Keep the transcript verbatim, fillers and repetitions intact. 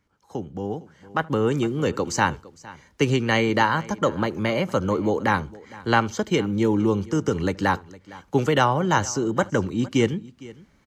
khủng bố, bắt bớ những người cộng sản. Tình hình này đã tác động mạnh mẽ vào nội bộ Đảng, làm xuất hiện nhiều luồng tư tưởng lệch lạc, cùng với đó là sự bất đồng ý kiến.